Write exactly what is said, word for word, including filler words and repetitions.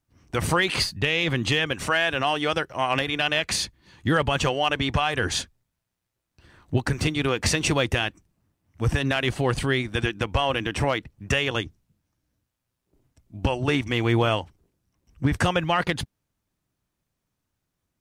The freaks, Dave and Jim and Fred and all you other on eighty-nine X, you're a bunch of wannabe biters. We'll continue to accentuate that within ninety-four point three, the, the, the Bone in Detroit, daily. Believe me, we will. We've come in markets